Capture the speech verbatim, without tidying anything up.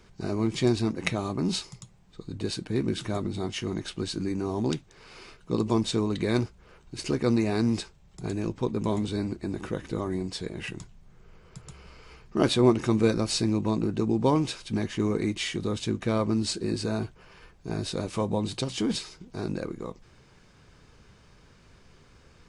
Uh, we'll change them to carbons, so they dissipate because carbons aren't shown explicitly normally. Go to the bond tool again, let's click on the end, and it'll put the bonds in in the correct orientation. Right, so I want to convert that single bond to a double bond to make sure each of those two carbons is uh, uh, so I have four bonds attached to it, and there we go.